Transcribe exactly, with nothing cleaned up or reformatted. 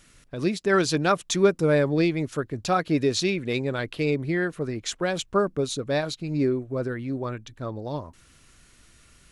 At least there is enough to it that I am leaving for Kentucky this evening, and I came here for the express purpose of asking you whether you wanted to come along.